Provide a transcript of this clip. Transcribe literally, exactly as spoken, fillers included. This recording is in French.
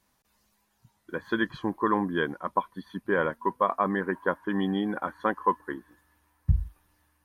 La sélection colombienne a participé à la Copa América féminine à cinq reprises.